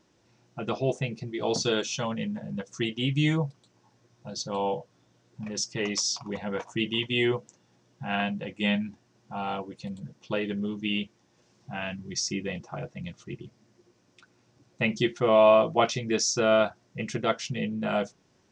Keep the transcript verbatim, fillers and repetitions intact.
Uh, the whole thing can be also shown in, in the three D view. Uh, so in this case, we have a three D view, and again, uh, we can play the movie and we see the entire thing in three D. Thank you for watching this uh, introduction in uh,